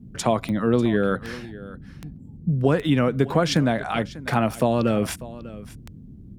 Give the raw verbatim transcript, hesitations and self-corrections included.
talking earlier, talking earlier what, you know, the question that I kind of thought of